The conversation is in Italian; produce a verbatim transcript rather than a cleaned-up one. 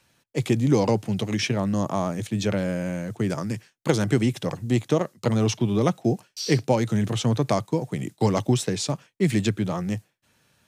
e che di loro appunto riusciranno a infliggere quei danni. Per esempio Victor Victor prende lo scudo della Q e poi con il prossimo attacco, quindi con la Q stessa, infligge più danni.